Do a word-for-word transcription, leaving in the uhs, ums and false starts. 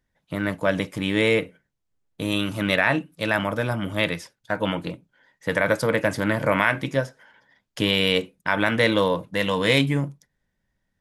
en el cual describe en general el amor de las mujeres. O sea, como que se trata sobre canciones románticas que hablan de lo, de lo bello